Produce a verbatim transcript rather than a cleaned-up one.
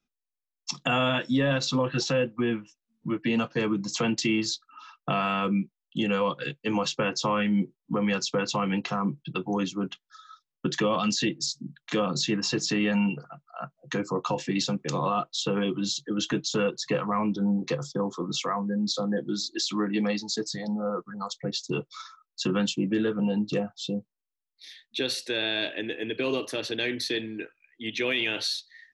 Uh, yeah, so like I said, with with being up here with the twenties, um, you know, in my spare time, when we had spare time in camp, the boys would would go out and see go out and see the city and go for a coffee, something like that. So it was it was good to to get around and get a feel for the surroundings, and it was it's a really amazing city and a really nice place to to eventually be living in. Yeah, so just uh, in in the build up to us announcing you joining us,